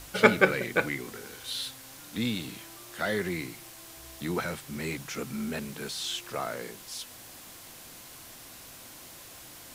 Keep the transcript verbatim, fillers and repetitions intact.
Keyblade wielders, Lee, Kairi, you have made tremendous strides.